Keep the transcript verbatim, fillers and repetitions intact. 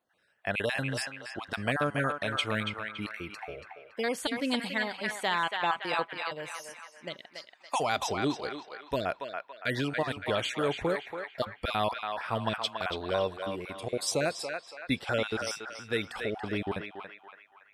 And it ends with the mariner entering the eight hole. There is something inherently sad about the opening of this minute. Oh, absolutely. But I just want to gush real quick about how much I love the eight hole set, because they totally went